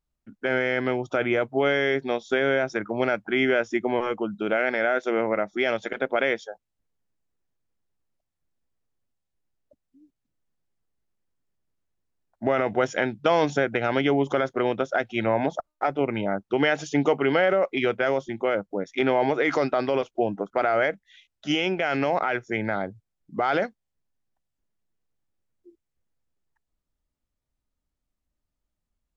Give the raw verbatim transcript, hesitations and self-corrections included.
Eh, me gustaría, pues, no sé, hacer como una trivia, así como de cultura general, sobre geografía, no sé qué te parece. Bueno, pues entonces, déjame yo busco las preguntas aquí, nos vamos a turnear. Tú me haces cinco primero y yo te hago cinco después. Y nos vamos a ir contando los puntos para ver quién ganó al final, ¿vale?